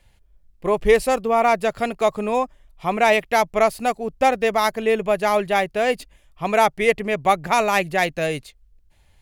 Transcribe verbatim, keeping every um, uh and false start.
Professor द्वारा जखन कखनो हमरा एकटा प्रश्नक उत्तर देबाक लेल बजाओल जाइत अछि हमरा पेटमे बग्घा लागि जाइत अछि।